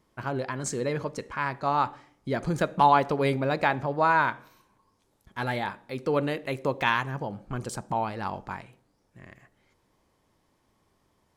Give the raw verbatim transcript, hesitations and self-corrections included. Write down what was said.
นะครับหรืออ่านหนังสือได้ไม่ครบเจ็ดภาคก็อย่าเพิ่งสปอยตัวเองมาแล้วกันเพราะว่าอะไรอ่ะไอตัวไอตัวการ์ดนะครับผมมันจะสปอยเราไปนะ